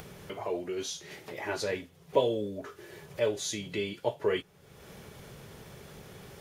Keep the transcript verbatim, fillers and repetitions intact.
holders. It has a bold L C D operating